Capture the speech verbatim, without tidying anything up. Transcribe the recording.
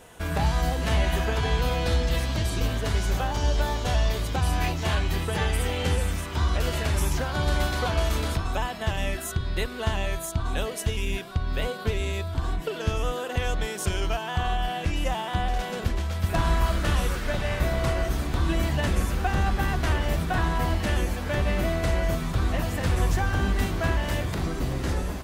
Dim lights, no sleep, they creep. Lord, help me survive. Five nights at Freddy's. Please let me survive. Five nights, five nights at Freddy's.